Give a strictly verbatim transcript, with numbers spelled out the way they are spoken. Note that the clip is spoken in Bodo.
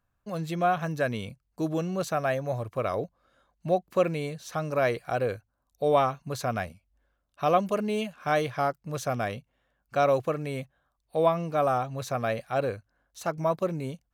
अनजिमा हान्जानि गुबुन मोसानाय महरफोराव मगफोरनि सांग्राई आरो अवा मोसानाय, हालामफोरनि हाइ-हाक मोसानाय, गार'फोरनि अवांगाला मोसानाय आरो चाकमाफोरनि